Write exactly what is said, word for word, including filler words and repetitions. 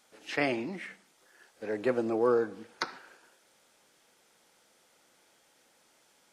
change, that are given the word